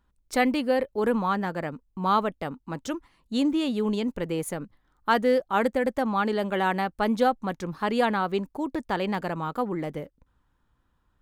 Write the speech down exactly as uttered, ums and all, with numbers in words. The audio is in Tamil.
சண்டிகர் ஒரு மாநகரம், மாவட்டம் மற்றும் இந்திய யூனியன் பிரதேசம், அது அடுத்தடுத்த மாநிலங்களான பஞ்சாப் மற்றும் ஹரியானாவின் கூட்டுத் தலைநகரமாக உள்ளது.